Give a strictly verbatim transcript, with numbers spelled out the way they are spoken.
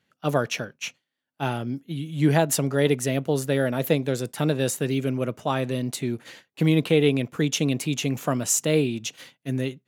of our church. Um, you, you had some great examples there, and I think there's a ton of this that even would apply then to communicating and preaching and teaching from a stage, and that